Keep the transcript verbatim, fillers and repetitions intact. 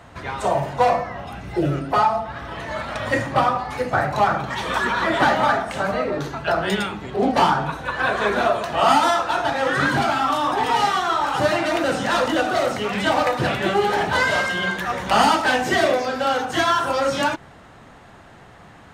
总共五包，一包一百块，一百块乘以五等于五百。还有这个，啊，啊，大家有清楚啦吼。哇，所以讲就是要有这个个性，比较好的赚钱，赚钱。好，感谢我们的嘉禾香。